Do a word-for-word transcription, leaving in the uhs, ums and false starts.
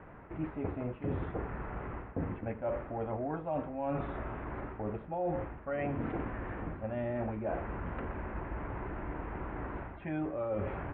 fifty-six inches, which make up for the horizontal ones for the small frame, and then we got two of